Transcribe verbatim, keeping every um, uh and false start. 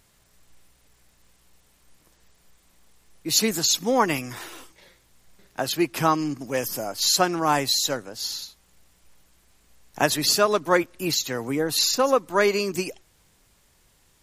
You see, this morning, as we come with a sunrise service, as we celebrate Easter, we are celebrating the